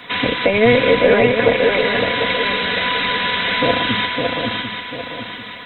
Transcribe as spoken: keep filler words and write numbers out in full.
Right there is right click.